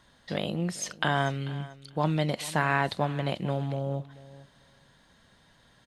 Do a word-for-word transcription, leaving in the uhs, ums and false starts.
swings. Um, one minute sad, one minute normal.